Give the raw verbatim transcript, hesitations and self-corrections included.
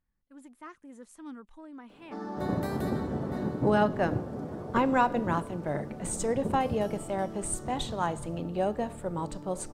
It was exactly as if someone were pulling my hair. Welcome. I'm Robin Rothenberg, a certified yoga therapist specializing in yoga for multiple sclerosis.